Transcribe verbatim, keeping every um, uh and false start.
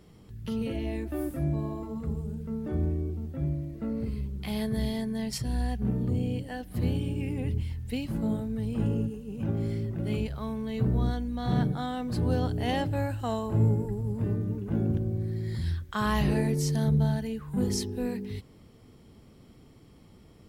care for. And then there suddenly appeared before me the only one my arms will ever hold. I heard somebody whisper,